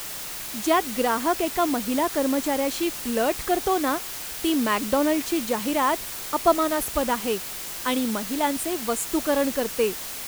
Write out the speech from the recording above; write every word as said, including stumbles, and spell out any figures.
ज्यात ग्राहक एका महिला कर्मचाऱ्याशी फ्लर्ट करतो ना, ती मॅकडॉनल्डची जाहिरात अपमानास्पद आहे आणि महिलांचे वस्तूकरण करते.